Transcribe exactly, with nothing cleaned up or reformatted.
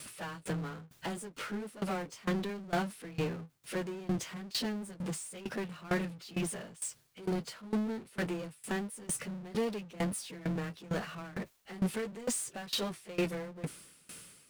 Fatima, as a proof of our tender love for you, for the intentions of the Sacred Heart of Jesus, in atonement for the offenses committed against your Immaculate Heart, and for this special favor with